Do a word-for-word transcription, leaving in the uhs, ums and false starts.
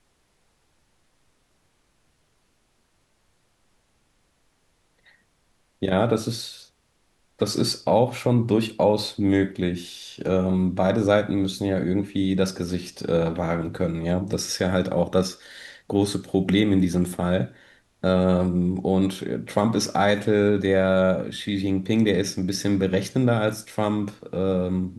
Ja, das ist, das ist auch schon durchaus möglich. Ähm, beide Seiten müssen ja irgendwie das Gesicht äh, wahren können, ja. Das ist ja halt auch das große Problem in diesem Fall. Ähm, und Trump ist eitel, der Xi Jinping, der ist ein bisschen berechnender als Trump. Ähm,